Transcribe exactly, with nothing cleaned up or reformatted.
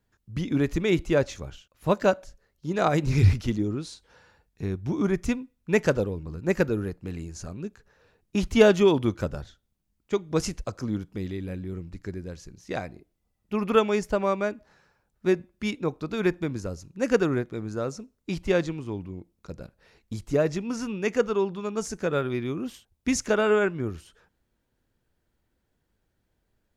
bir üretime ihtiyaç var. Fakat yine aynı yere geliyoruz. E, bu üretim ne kadar olmalı? Ne kadar üretmeli insanlık? İhtiyacı olduğu kadar. Çok basit akıl yürütmeyle ilerliyorum dikkat ederseniz. Yani durduramayız tamamen ve bir noktada üretmemiz lazım. Ne kadar üretmemiz lazım? İhtiyacımız olduğu kadar. İhtiyacımızın ne kadar olduğuna nasıl karar veriyoruz? Biz karar vermiyoruz.